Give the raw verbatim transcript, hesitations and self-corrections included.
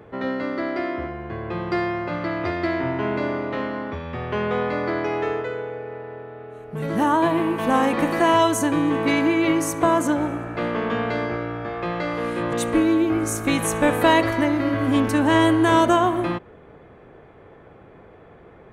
My life like a thousand-piece puzzle. Each piece fits perfectly into another.